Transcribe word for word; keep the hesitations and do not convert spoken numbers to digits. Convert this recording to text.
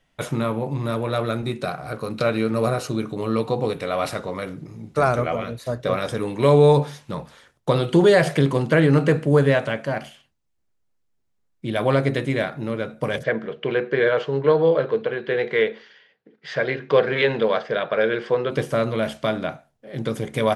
es una, bo- una bola blandita, al contrario, no vas a subir como un loco porque te la vas a comer, te, te Claro, la claro, van, te van a exacto. hacer un globo. No. Cuando tú veas que el contrario no te puede atacar y la bola que te tira, no era- por ejemplo, tú le pegas un globo, el contrario tiene que salir corriendo hacia la pared del fondo, te está dando la espalda. Entonces, ¿qué va